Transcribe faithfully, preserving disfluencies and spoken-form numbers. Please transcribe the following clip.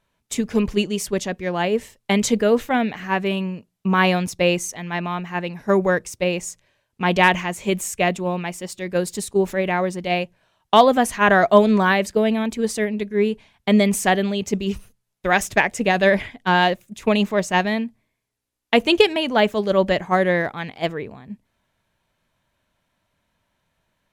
to completely switch up your life and to go from having my own space and my mom having her workspace. My dad has his schedule. My sister goes to school for eight hours a day. All of us had our own lives going on to a certain degree. And then suddenly to be thrust back together uh, twenty-four seven, I think it made life a little bit harder on everyone.